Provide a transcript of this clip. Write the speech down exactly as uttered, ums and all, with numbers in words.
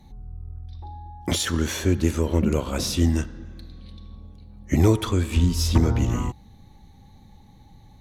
Sous le feu dévorant de leurs racines, une autre vie s'immobilise.